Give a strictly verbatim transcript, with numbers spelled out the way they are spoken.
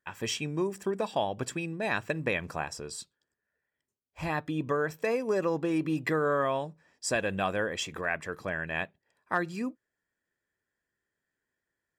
as she moved through the hall between math and band classes. "Happy birthday, little baby girl," said another as she grabbed her clarinet. "Are you